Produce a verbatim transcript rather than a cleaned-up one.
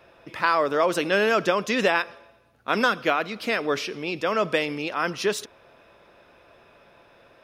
power. They're always like, no, no, no, don't do that. I'm not God. You can't worship me. Don't obey me. I'm just